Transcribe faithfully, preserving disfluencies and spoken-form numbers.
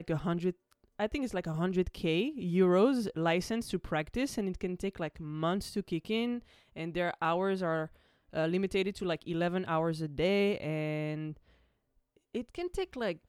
a hundred, I think it's like a hundred K euros license to practice, and it can take like months to kick in, and their hours are uh, limited to like eleven hours a day, and it can take like